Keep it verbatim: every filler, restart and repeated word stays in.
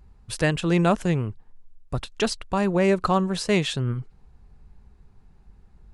Substantially nothing, but just by way of conversation.